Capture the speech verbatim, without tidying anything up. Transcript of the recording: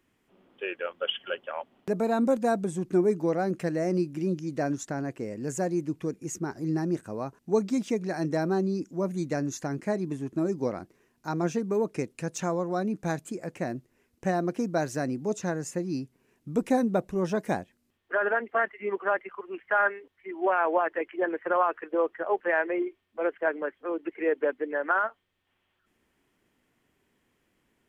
تێدا بەشکلێکەوە. لە بەرامبەردا بزوتنەوەی گۆڕان کە لایەنی گرنگی دانوستانەکەیە لە زاری دکتۆر ئیسماعیل نامیقەوە وەک یەکێک لە ئەندامانی وەفدی دانوستانکاری بزوتنەوەی گۆڕان ئاماژەی بەوە کرد کە چاوەڕوانی پارتی ئەکەن پەیامەکەی بارزانی بۆ چارەسەری بکەن بە پرۆژەکار. برادرانی پارتی دیموکراتی کوردستان وا وا تاکیدان لەسەرەوە کردەوە کە ئەو پەیامەی بەڕێز کاک مەسعود بکرێت بە بنەما